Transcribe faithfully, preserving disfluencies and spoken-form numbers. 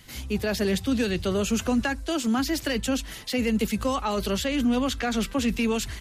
Y tras el estudio de todos sus contactos más estrechos, se identificó a otros seis nuevos casos positivos